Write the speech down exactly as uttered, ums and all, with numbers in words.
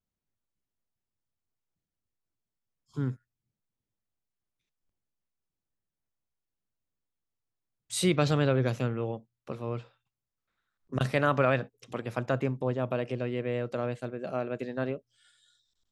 Mh. Sí, pásame la aplicación luego, por favor. Más que nada, por a ver, porque falta tiempo ya para que lo lleve otra vez al, vet- al veterinario.